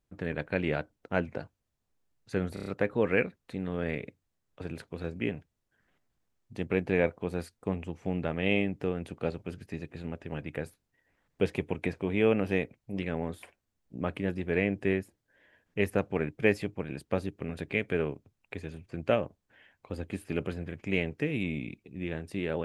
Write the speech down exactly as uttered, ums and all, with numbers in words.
mantener la calidad alta. O sea, no se trata de correr, sino de hacer las cosas bien. Siempre entregar cosas con su fundamento. En su caso, pues que usted dice que son matemáticas, pues que porque escogió, no sé, digamos, máquinas diferentes, esta por el precio, por el espacio y por no sé qué, pero que sea sustentado. Cosa que usted lo presente al cliente y, y digan, sí, ah, bueno.